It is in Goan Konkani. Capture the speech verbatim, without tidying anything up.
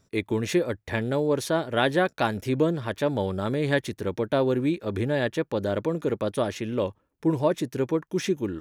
एकुणशे अठ्ठ्याण्णव वर्सा राजा कांथीबन हाच्या मौनामे ह्या चित्रपटा वरवीं अभिनयाचें पदार्पण करपाचो आशिल्लो, पूण हो चित्रपट कुशीक उरलो.